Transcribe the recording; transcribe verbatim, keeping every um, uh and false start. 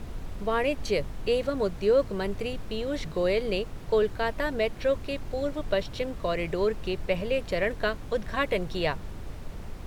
वाणिज्य एवं उद्योग मंत्री पीयूष गोयल ने कोलकाता मेट्रो के पूर्व पश्चिम कॉरिडोर के पहले चरण का उद्घाटन किया।